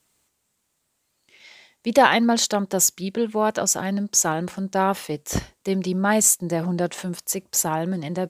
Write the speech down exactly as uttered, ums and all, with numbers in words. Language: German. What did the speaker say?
Wieder einmal stammt das Bibelwort aus einem Psalm von David, dem die meisten der hundertfünfzig Psalmen in der